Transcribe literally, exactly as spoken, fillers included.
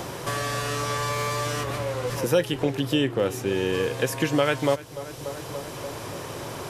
C'est ça qui est compliqué, quoi. C'est est-ce que je m'arrête maintenant ?